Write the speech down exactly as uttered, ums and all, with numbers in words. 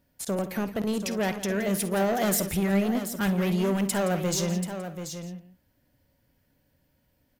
So a company director as well as appearing on radio and television.